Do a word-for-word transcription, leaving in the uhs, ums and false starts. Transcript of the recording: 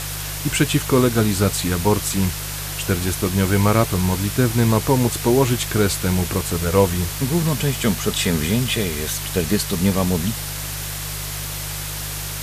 i przeciwko legalizacji aborcji. czterdziestodniowy maraton modlitewny ma pomóc położyć kres temu procederowi. Główną częścią przedsięwzięcia jest czterdziestodniowa modlitwa